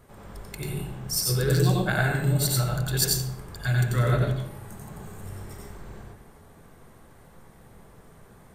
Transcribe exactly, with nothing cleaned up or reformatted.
Okay, so there is no and, no star, just and product.